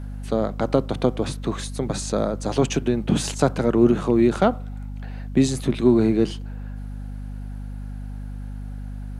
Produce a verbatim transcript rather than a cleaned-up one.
За гадаад дотоод бас төгссөн бас залуучуудын тусалцаатайгаар өөрийнхөө үеийнхаа бизнес төлөвлөгөөгөө хийгээл